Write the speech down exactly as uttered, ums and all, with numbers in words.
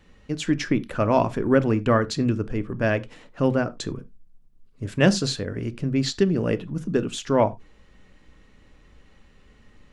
Its retreat cut off, it readily darts into the paper bag held out to it. If necessary, it can be stimulated with a bit of straw.